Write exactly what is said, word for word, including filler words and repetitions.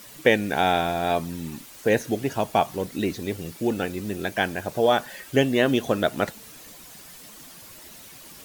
เป็นอ่า Facebook ที่เขาปรับลดลีดชนิดผมพูดหน่อยนิดนึงแล้วกันนะครับเพราะว่าเรื่องนี้มีคนแบบมา